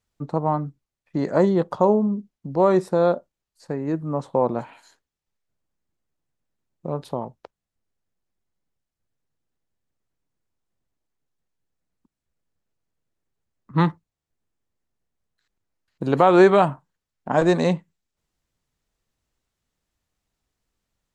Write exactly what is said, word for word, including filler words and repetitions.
طبعا. في أي قوم بعث سيدنا صالح؟ سؤال صعب. هم. اللي بعده ايه بقى؟ عادن ايه؟